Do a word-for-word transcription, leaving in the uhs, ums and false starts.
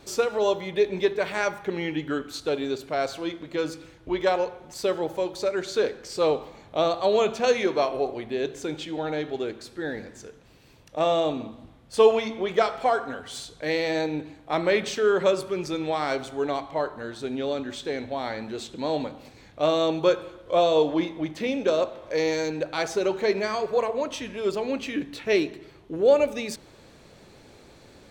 Several of you didn't get to have community group study this past week because we got several folks that are sick. So uh, I want to tell you about what we did since you weren't able to experience it. Um, so we, we got partners, and I made sure husbands and wives were not partners, and you'll understand why in just a moment. Um, but uh, we, we teamed up, and I said, okay, now what I want you to do is I want you to take one of these